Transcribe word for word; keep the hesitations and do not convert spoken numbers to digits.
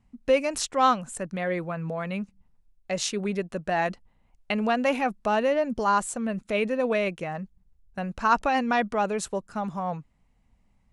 "Big and strong," said Mary one morning, as she weeded the bed, "and when they have budded and blossomed and faded away again, then Papa and my brothers will come home."